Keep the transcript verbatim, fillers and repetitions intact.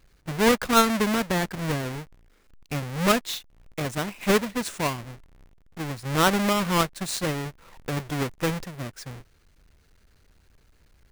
The boy climbed in my back of the wagon, and much as I hated his father, it was not in my heart to say or do a thing to vex him.